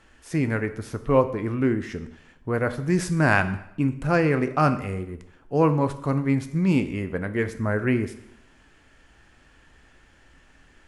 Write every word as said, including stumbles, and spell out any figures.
scenery to support the illusion, whereas this man, entirely unaided, almost convinced me even against my reason.